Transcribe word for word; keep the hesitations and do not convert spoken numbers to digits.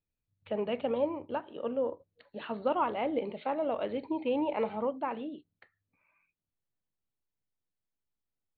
كان ده كمان لأ، يقول له يحذّره على الأقل، أنت فعلًا لو أذيتني تاني أنا هارُد عليك.